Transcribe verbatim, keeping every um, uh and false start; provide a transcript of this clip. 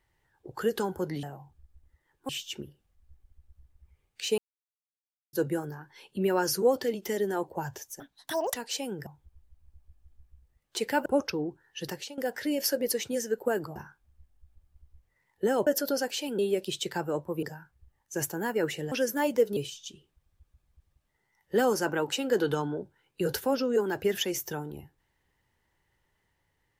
ukrytą pod liśćmi. Księga zdobiona i miała złote litery na okładce. Ta księga. Ciekawy poczuł, że ta księga kryje w sobie coś niezwykłego. Leo, co to za księga i jakieś ciekawe opowiada. Zastanawiał się, może znajdę w niej wieści. Leo zabrał księgę do domu i otworzył ją na pierwszej stronie.